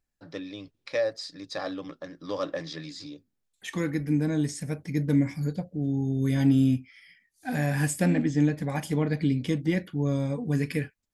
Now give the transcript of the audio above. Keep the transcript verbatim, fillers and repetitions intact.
اللينكات لتعلم الأن- اللغة الإنجليزية. أشكرك جدا، ده أنا اللي استفدت جدا من حضرتك، ويعني آه، هستنى بإذن الله تبعت لي بردك اللينكات ديت و- وأذاكرها.